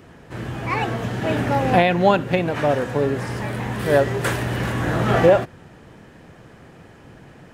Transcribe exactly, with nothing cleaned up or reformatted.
I like sprinkle. And one peanut butter, please. Yep. Yep.